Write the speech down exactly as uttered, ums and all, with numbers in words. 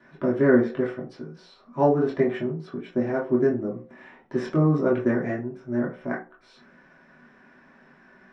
by various differences, all the distinctions which they have within them dispose unto their ends and their effects.